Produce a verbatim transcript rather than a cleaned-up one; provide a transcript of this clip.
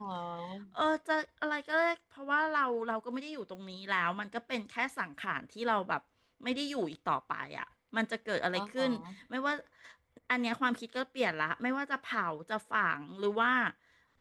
อ๋อเออจะอะไรก็ได้เพราะว่าเราเราก็ไม่ได้อยู่ตรงนี้แล้วมันก็เป็นแค่สังขารที่เราแบบไม่ได้อยู่อีกต่อไปอ่ะมันจะเกิดอะไรอ๋อฮะขึ้นไม่ว่าอันเนี้ยความคิดก็เปลี่ยนละไม่ว่าจะเผาจะฝังหรือว่า